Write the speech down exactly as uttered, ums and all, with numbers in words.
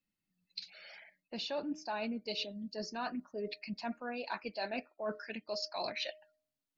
The Schottenstein edition does not include contemporary academic or critical scholarship.